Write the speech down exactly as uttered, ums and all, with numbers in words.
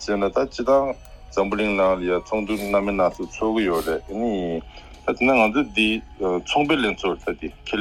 真的他知道怎么领哪里啊从中那边拿出错个有的你他那样子的呃从别人做的